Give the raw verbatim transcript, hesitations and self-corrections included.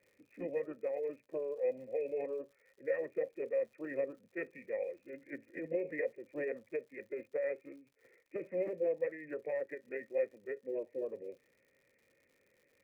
two hundred dollars per um, homeowner, and now it's up to about three hundred fifty dollars. It, it, it won't be up to three hundred fifty dollars if this passes. Just a little more money in your pocket and make life a bit more affordable.